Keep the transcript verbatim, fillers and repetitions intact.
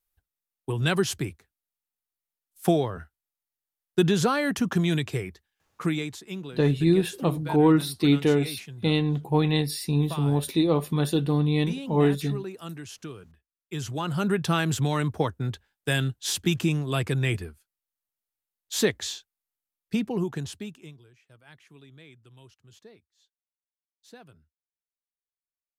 will never speak. four. The desire to communicate creates English. The use of gold staters in coinage seems Five. mostly of Macedonian Being origin. Naturally understood is one hundred times more important than speaking like a native. six. People who can speak English have actually made the most mistakes. seven.